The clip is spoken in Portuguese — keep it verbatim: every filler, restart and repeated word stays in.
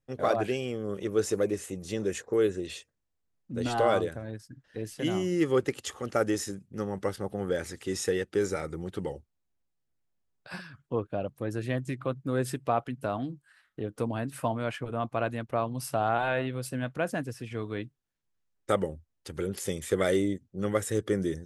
um Eu acho. quadrinho e você vai decidindo as coisas da Não, história? então esse, esse não. E vou ter que te contar desse numa próxima conversa, que esse aí é pesado, muito bom. Pô, cara, pois a gente continua esse papo então. Eu tô morrendo de fome, eu acho que eu vou dar uma paradinha pra almoçar e você me apresenta esse jogo aí. Tá bom. Te apresento sim, você vai, não vai se arrepender.